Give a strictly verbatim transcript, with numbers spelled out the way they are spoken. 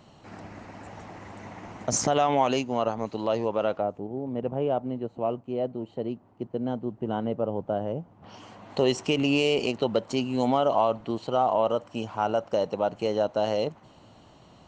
अस्सलाम वालेकुम वरहमतुल्लाहि वबरकातुहू। मेरे भाई, आपने जो सवाल किया है दूध शरीक कितना दूध पिलाने पर होता है, तो इसके लिए एक तो बच्चे की उम्र और दूसरा औरत की हालत का एतबार किया जाता है।